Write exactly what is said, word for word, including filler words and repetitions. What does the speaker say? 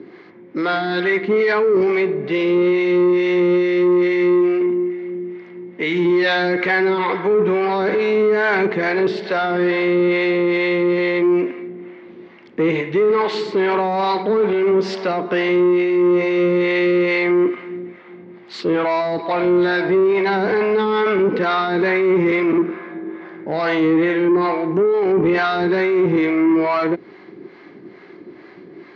مالك يوم الدين إياك نعبد وإياك نستعين اهدنا الصراط المستقيم صراط الذين أنعمت عليهم غير المغضوب عليهم ولا